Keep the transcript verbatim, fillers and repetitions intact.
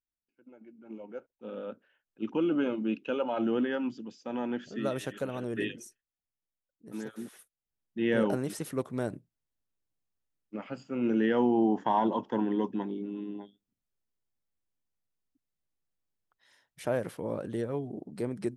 فدنا جدا لو جت. آه، الكل بي- بيتكلم عن ويليامز، بس انا لا، نفسي مش هتكلم عن دياب. ويليامز. نفسي انا في لياو. انا نفسي في لوكمان. انا حاسس ان لياو فعال اكتر من لوكمان. مش عارف، هو لياو جامد